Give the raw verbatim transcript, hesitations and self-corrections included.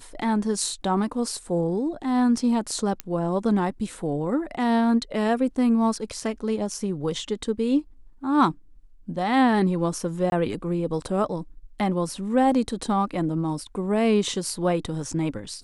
and his stomach was full, and he had slept well the night before, and everything was exactly as he wished it to be, ah, then he was a very agreeable turtle, and was ready to talk in the most gracious way to his neighbors.